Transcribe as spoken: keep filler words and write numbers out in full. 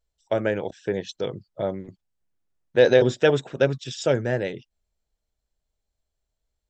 I may not have finished them. Um, there there was there was there was just so many.